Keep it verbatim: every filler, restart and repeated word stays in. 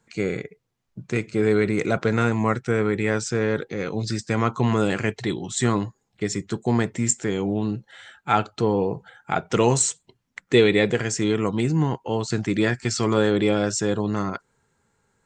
que, de que debería, la pena de muerte debería ser eh, un sistema como de retribución, que si tú cometiste un acto atroz, deberías de recibir lo mismo, o sentirías que solo debería de ser una